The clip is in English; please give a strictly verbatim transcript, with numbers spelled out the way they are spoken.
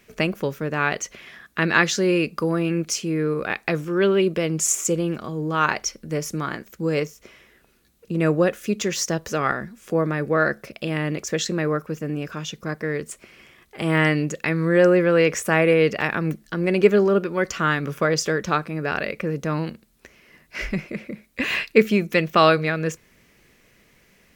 thankful for that. I'm actually going to, I've really been sitting a lot this month with, you know, what future steps are for my work, and especially my work within the Akashic Records. And I'm really, really excited. I, I'm I'm going to give it a little bit more time before I start talking about it, because I don't, if you've been following me on this,